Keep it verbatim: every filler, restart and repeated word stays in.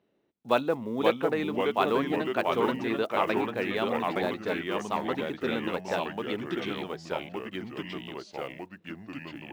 വല്ല മൂലക്കടയിലും പലോയനം കച്ചവടം ചെയ്ത് അടങ്ങി കഴിയാമെന്ന് വിചാരിച്ചാൽ സമ്മതിക്കത്തില്ലെന്ന് വെച്ചാൽ എന്തു ചെയ്യും?